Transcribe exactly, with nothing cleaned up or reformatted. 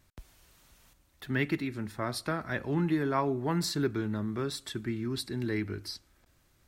To make it even faster, I only allow one-syllable numbers to be used in labels.